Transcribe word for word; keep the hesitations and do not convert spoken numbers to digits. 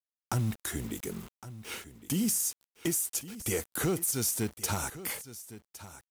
ankündigen. Dies ist der kürzeste Tag.